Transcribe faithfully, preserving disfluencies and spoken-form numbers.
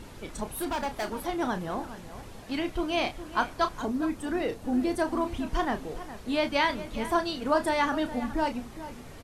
접수받았다고 설명하며 이를 통해 악덕 건물주를 공개적으로 비판하고 이에 대한 개선이 이루어져야 함을 공표하기